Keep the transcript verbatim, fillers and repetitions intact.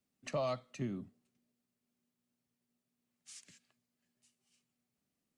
talk to.